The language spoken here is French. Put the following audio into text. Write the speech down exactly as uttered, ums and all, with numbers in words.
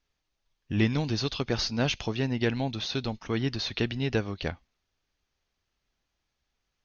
Les noms des autres personnages proviennent également de ceux d'employés de ce cabinet d'avocats.